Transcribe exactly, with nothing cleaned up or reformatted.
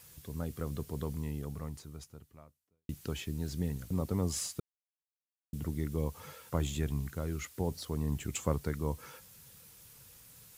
to najprawdopodobniej obrońcy Westerplatte i to się nie zmienia. Natomiast drugiego października, już po odsłonięciu czwartego